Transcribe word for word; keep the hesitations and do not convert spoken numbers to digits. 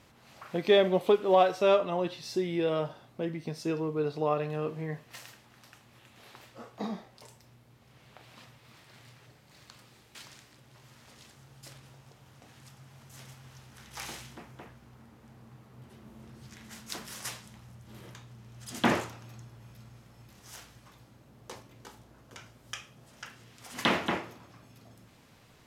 Okay, I'm going to flip the lights out and I'll let you see, uh, maybe you can see a little bit of this lighting up here.